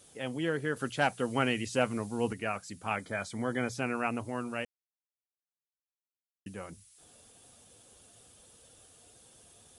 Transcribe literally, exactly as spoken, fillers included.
And we are here for chapter one eighty-seven of Rule the Galaxy podcast, and we're going to send it around the horn right. What are you doing?